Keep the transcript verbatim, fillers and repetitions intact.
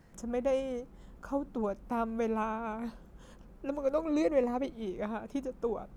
ฉันไม่ได้เข้าตรวจตามเวลาแล้วมันก็ต้องเลื่อนเวลาไปอีกอะค่ะที่จะตรวจ